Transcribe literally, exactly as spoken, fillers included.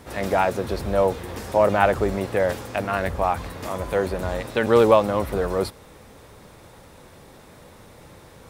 ten guys that just know automatically meet there at nine o'clock on a Thursday night. They're really well known for their roast